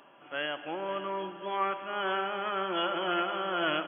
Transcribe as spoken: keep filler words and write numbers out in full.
فيقول الضعفاء